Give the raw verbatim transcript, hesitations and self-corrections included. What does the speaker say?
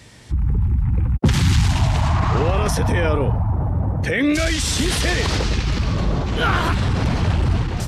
終わらせてやろう。天外神聖。